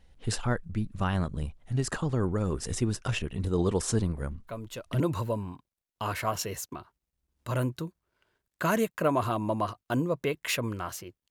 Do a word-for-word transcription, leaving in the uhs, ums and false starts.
His heart beat violently, and his color rose as he was ushered into the little sitting room. कं च अनुभवम् आशासे स्म, परन्तु कार्यक्रमः मम अन्वपेक्षं नासीत्।